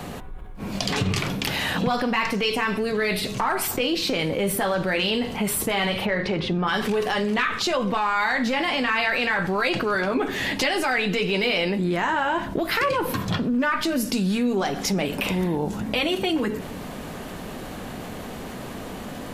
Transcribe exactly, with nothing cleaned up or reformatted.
Welcome back to Daytime Blue Ridge. Our station is celebrating Hispanic Heritage Month with a nacho bar. Jenna and I are in our break room. Jenna's already digging in. Yeah. What kind of nachos do you like to make? Ooh, anything with